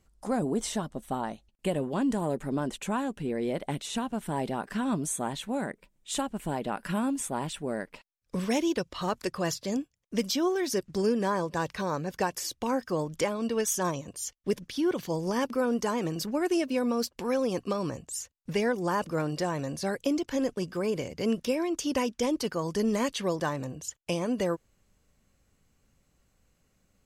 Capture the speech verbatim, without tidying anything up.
grow with Shopify. Get a one dollar per month trial period at shopify.com slash work. Shopify.com slash work. Ready to pop the question? The jewelers at Blue Nile dot com have got sparkle down to a science with beautiful lab-grown diamonds worthy of your most brilliant moments. Their lab-grown diamonds are independently graded and guaranteed identical to natural diamonds, and they're